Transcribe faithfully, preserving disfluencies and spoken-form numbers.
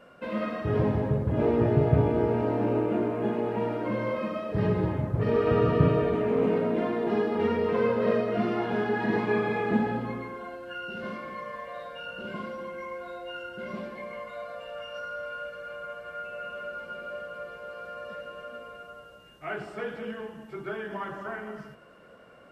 I say to you today, my friends,